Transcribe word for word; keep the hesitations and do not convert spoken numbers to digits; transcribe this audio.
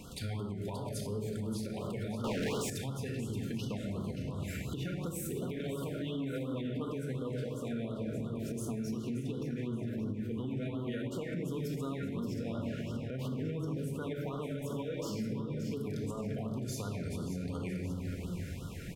Tage gebraucht, zwölf größte Autobahn, das ist tatsächlich die Finnstoffen. Ich habe das genau von Ihnen, man konnte es ja glaube ich aus einer sozusagen Social Media Kanälen vernommen werden, wie ein Token sozusagen, und da schon immer so das kleine Vater, was wollte, und das wird sozusagen gar nicht sein, dass es